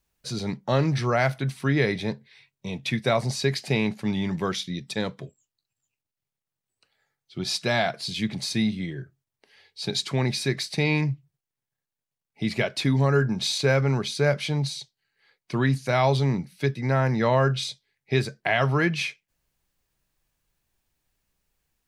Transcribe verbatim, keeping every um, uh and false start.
This is an undrafted free agent in two thousand sixteen from the University of Temple. So his stats, as you can see here, since twenty sixteen, he's got two hundred seven receptions, three thousand fifty-nine yards. His average